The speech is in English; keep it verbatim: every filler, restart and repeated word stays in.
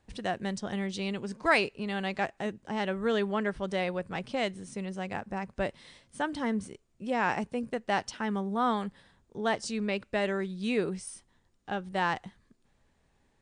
after that mental energy, and it was great, you know, and I got, I, I had a really wonderful day with my kids as soon as I got back. But sometimes, yeah, I think that that time alone lets you make better use of that